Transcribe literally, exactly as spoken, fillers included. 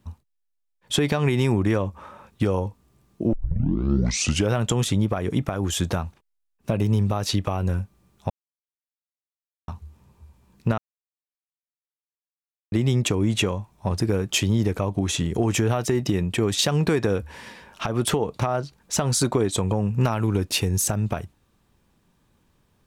所以刚零零五六有五十，加上中型一百有一百五十档，那零零八七八呢？那零零九一九哦，这个群益的高股息，我觉得它这一点就相对的还不错，它上市柜总共纳入了前三百。